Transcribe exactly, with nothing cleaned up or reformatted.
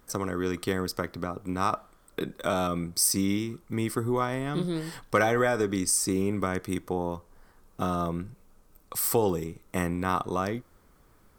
someone I really care and respect about not um, see me for who I am. Mm-hmm. But I'd rather be seen by people um, fully and not liked